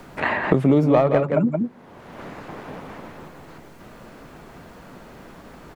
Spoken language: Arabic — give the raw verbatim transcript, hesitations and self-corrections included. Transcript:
بفلوس بقى وكده.